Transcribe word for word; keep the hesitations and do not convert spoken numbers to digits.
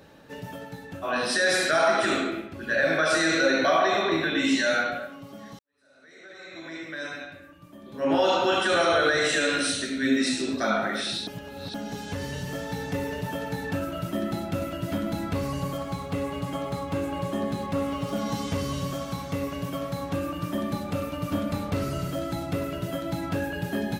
Our sincere gratitude to the Embassy of the Republic of Indonesia for its unwavering commitment to promote cultural relations between these two countries.